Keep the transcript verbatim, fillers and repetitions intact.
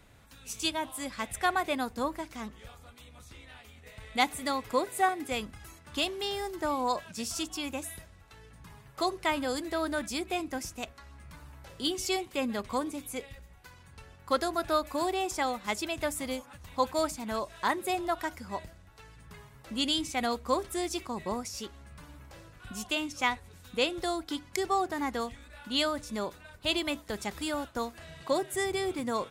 しちがつはつかまでのとおかかん、夏の交通安全県民運動を実施中です。今回の運動の重点として、飲酒運転の根絶、子どもと高齢者をはじめとする歩行者の安全の確保、二輪車の交通事故防止、自転車、電動キックボードなど利用時のヘルメット着用と交通ルールの